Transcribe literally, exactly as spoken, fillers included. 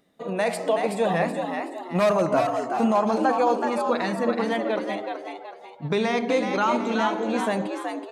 Next topic जो है नॉर्मलता। तो नॉर्मलता क्या होती है, इसको एन से रिप्रेजेंट करते हैं। ब्लैक के ग्राम तुल्यांकों की संख्या